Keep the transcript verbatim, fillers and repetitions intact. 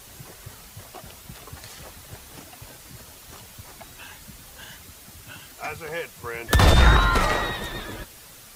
Eyes ahead, friend.